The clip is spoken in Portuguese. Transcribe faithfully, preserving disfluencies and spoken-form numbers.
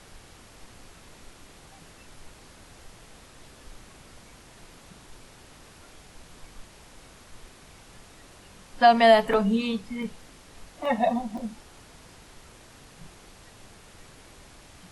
Tome Electro Hit.